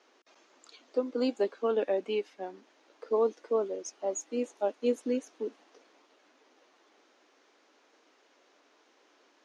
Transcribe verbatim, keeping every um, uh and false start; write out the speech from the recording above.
Don't believe the caller I D from cold callers, as these are easily spoofed.